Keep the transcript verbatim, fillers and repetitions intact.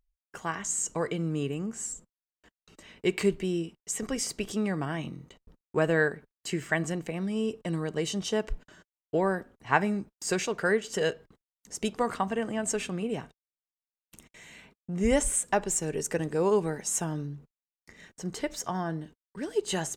class or in meetings. It could be simply speaking your mind, whether to friends and family in a relationship or having social courage to speak more confidently on social media. This episode is going to go over some, some tips on really just